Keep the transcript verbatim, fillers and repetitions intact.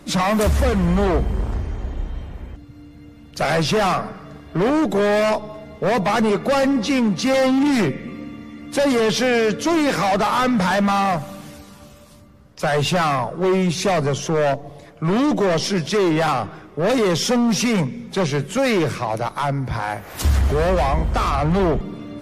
非常的愤怒。宰相，如果我把你关进监狱，这也是最好的安排吗？宰相微笑着说，如果是这样，我也深信这是最好的安排。国王大怒，